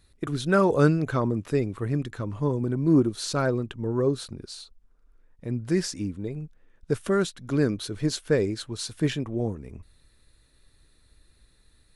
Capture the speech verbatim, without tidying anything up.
It was no uncommon thing for him to come home in a mood of silent moroseness, and this evening the first glimpse of his face was sufficient warning.